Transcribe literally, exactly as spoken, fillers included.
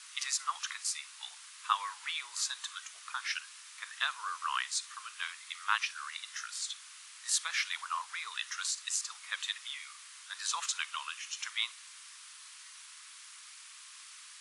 It is not conceivable how a real sentiment or passion can ever arise from a known imaginary interest, especially when our real interest is still kept in view and is often acknowledged to be